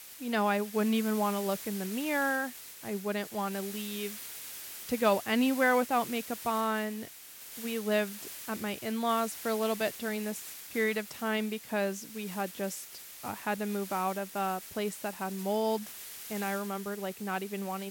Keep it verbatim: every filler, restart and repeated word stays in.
you know, I wouldn't even want to look in the mirror. I wouldn't want to leave to go anywhere without makeup on. We lived at my in-laws for a little bit during this period of time because we had just uh, had to move out of a place that had mold. And I remember like not even wanting